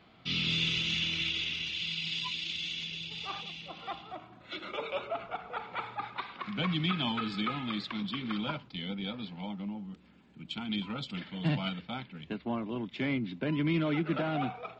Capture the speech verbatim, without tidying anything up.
Beniamino is the only Swingili left here. The others have all gone over to a Chinese restaurant close by the factory. Just wanted a little change. Beniamino, you go down and